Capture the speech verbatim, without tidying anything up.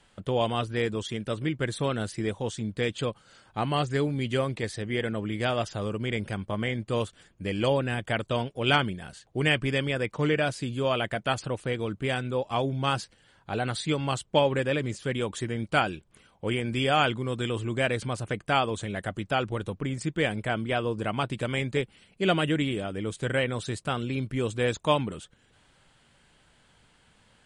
Mató a más de doscientas mil personas y dejó sin techo a más de un millón que se vieron obligadas a dormir en campamentos de lona, cartón o láminas. Una epidemia de cólera siguió a la catástrofe, golpeando aún más a la nación más pobre del hemisferio occidental. Hoy en día, algunos de los lugares más afectados en la capital, Puerto Príncipe, han cambiado dramáticamente y la mayoría de los terrenos están limpios de escombros.